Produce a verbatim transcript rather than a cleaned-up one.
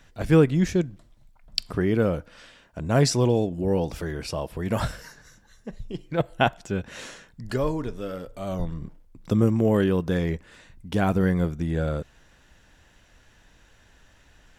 I feel like you should create a a nice little world for yourself where you don't you don't have to go to the um the Memorial Day gathering of the uh